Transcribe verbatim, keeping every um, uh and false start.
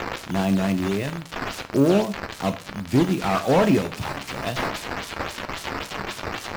nine ninety a m, or a video, our audio podcast